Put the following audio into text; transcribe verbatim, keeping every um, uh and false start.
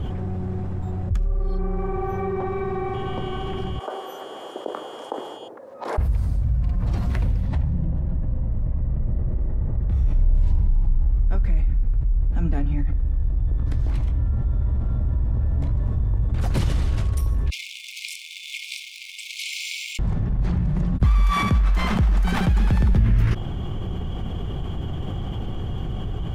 Okay, I'm done here.